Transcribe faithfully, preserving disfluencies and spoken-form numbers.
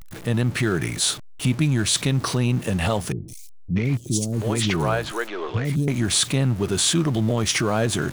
and impurities, keeping your skin clean and healthy. Moisturize regularly. Hydrate your skin with a suitable moisturizer